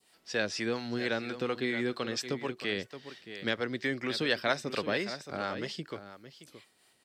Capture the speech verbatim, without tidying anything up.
O sea, ha sido muy grande todo lo que he vivido con esto porque me ha permitido incluso viajar hasta otro país, a México.